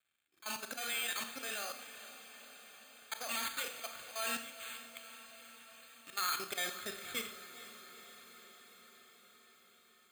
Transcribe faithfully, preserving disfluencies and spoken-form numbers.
I'm going, I'm pulling up. I got my flip-flops on. Nah, I'm going to two.